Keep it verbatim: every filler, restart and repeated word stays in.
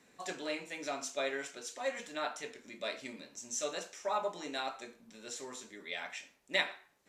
to blame things on spiders, but spiders do not typically bite humans, and so that's probably not the, the source of your reaction. Now,